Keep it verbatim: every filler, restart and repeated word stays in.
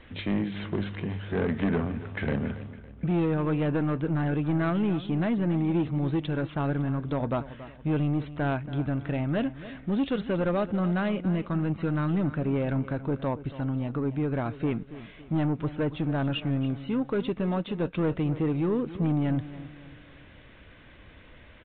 Cheese whisky, yeah, Gideon Kramer. Bio je ovo jedan od najoriginalnijih i najzanimljivijih muzičara savremenog doba, violinista Gideon Kramer, muzičar sa verovatno najnekonvencionalnijom karijerom kako je to opisano u njegovoj biografiji. Njemu posvećujem današnju emisiju u kojoj ćete moći da čujete intervju snimljen